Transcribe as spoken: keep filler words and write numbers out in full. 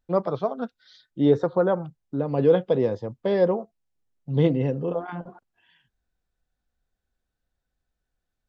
una persona y esa fue la, la mayor experiencia. Pero viniendo,